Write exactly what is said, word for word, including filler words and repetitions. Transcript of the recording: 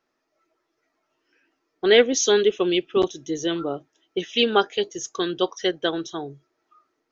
On every Sunday from April to December, a flea market is conducted downtown.